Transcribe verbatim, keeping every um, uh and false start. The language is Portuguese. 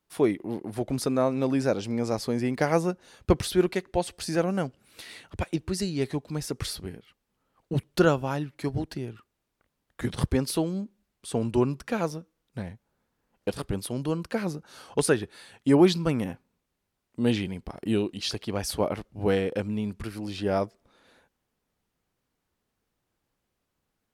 foi, vou começando a analisar as minhas ações em casa para perceber o que é que posso precisar ou não. Opa, e depois aí é que eu começo a perceber o trabalho que eu vou ter. Que eu de repente sou um, sou um dono de casa, não é? Eu de repente sou um dono de casa. Ou seja, eu hoje de manhã, imaginem, pá, eu, isto aqui vai soar bué a menino privilegiado.